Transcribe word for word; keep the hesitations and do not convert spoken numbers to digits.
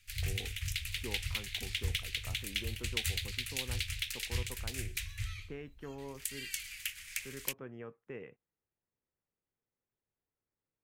こう観光協会とかそういうイベント情報を欲しそうなところとかに提供するすることによって